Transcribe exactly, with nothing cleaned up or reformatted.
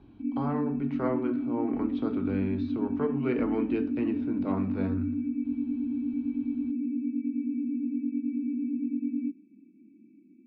I will be traveling home on Saturday, so probably I won't get anything done then.